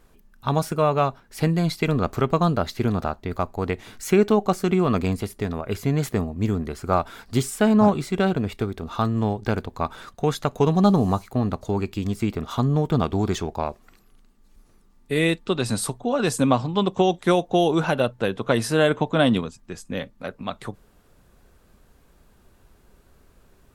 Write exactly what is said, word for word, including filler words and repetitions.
ハマス側が宣伝しているのだ、プロパガンダしているのだという格好で正当化するような言説というのは エスエヌエス でも見るんですが、実際のイスラエルの人々の反応であるとか、こうした子どもなども巻き込んだ攻撃についての反応というのはどうでしょうか。えーっとですね、そこはですね、まあ、ほとんど公共右派だったりとか、イスラエル国内にもですね、まあ、極